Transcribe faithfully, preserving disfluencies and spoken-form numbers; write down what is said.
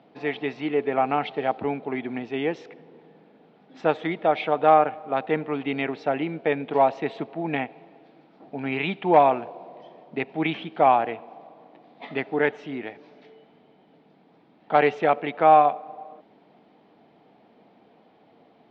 patruzeci de zile de la nașterea pruncului dumnezeiesc, s-a suit așadar la templul din Ierusalim pentru a se supune unui ritual de purificare, de curățire, care se aplica